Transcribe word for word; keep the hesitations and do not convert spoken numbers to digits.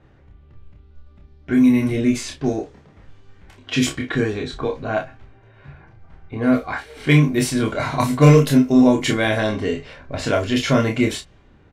bringing in the Elite Sport just because it's got that, you know, I think this is, I've gone up to an all ultra rare hand here. I said I was just trying to give